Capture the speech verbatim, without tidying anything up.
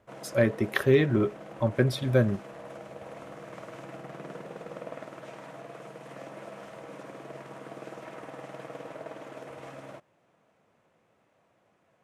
a été créé le en Pennsylvanie.